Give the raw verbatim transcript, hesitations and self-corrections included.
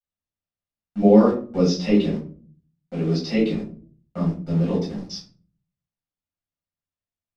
More was taken, but it was taken from the Middletons.